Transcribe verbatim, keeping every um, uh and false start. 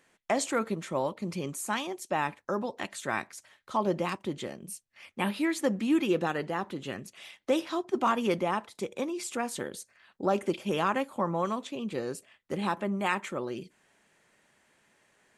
Estro Control contains science-backed herbal extracts called adaptogens. Now, here's the beauty about adaptogens. They help the body adapt to any stressors, like the chaotic hormonal changes that happen naturally.